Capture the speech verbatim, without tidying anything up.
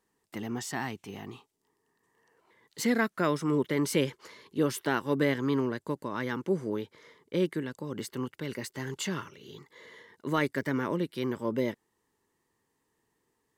odottelemassa äitiäni. Se rakkaus muuten se, josta Robert minulle koko ajan puhui, ei kyllä kohdistunut pelkästään Charlieen, vaikka tämä olikin Robert